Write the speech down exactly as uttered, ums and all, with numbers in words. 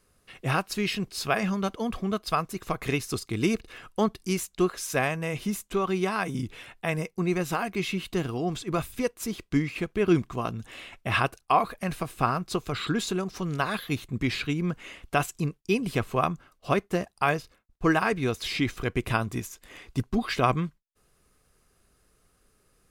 Er hat zwischen zweihundert und hundertzwanzig vor Christus gelebt und ist durch seine Historiae, eine Universalgeschichte Roms, über vierzig Bücher berühmt geworden. Er hat auch ein Verfahren zur Verschlüsselung von Nachrichten beschrieben, das in ähnlicher Form heute als Polybius-Chiffre bekannt ist. Die Buchstaben